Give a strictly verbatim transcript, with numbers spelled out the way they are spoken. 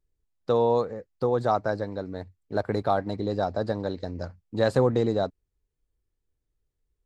तो तो वो जाता है जंगल में, लकड़ी काटने के लिए जाता है जंगल के अंदर, जैसे वो डेली जाता